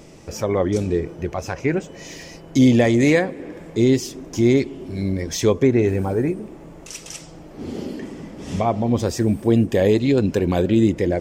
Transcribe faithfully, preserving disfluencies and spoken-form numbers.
Hacerlo avión de, de pasajeros, y la idea es que mm, se opere desde Madrid. Va, vamos a hacer un puente aéreo entre Madrid y Tel Aviv.